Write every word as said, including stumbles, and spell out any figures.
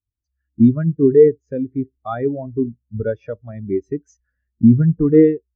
Even today itself, if I want to brush up my basics, even today